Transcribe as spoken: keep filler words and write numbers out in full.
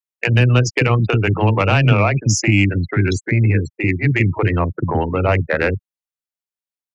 And then let's get on to the gauntlet. I know I can see even through the screen here, Steve, you've been putting off the gauntlet. I get it.